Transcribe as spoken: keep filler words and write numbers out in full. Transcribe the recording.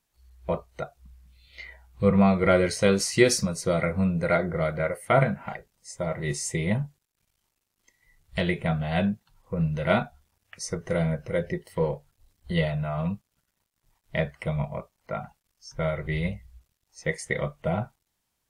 åtta. Hur många grader Celsius motsvarar hundra grader Fahrenheit? Svar vi C. Är lika med hundra så trehundratrettiotvå genom ett komma åtta. Svar vi sextioåtta